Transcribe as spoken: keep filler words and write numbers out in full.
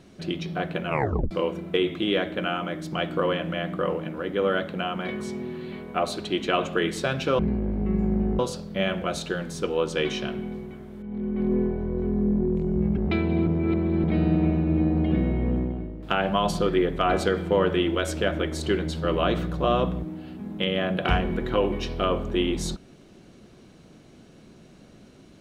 teach economics, both A P economics, micro and macro, and regular economics. I also teach Algebra Essentials and Western Civilization. I'm also the advisor for the West Catholic Students for Life Club, and I'm the coach of the